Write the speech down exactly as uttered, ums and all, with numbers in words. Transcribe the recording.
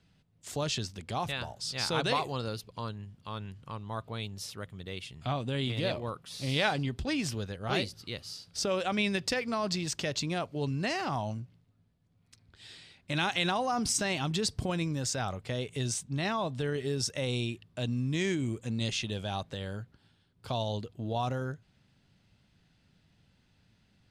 flushes the golf yeah, balls. Yeah, so I they, bought one of those on on on Mark Wayne's recommendation. Oh, there you and go. It works. And yeah, and you're pleased with it, right? Pleased, yes. So I mean, the technology is catching up. Well, now, and I and all I'm saying, I'm just pointing this out, okay? Is now there is a a new initiative out there called Water